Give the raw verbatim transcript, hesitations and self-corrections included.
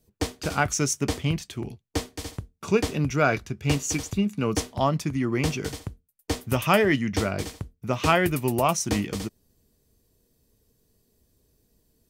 To access the Paint tool, click and drag to paint sixteenth notes onto the arranger. The higher you drag, the higher the velocity of the